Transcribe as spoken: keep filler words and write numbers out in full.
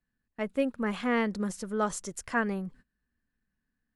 I think my hand must have lost its cunning.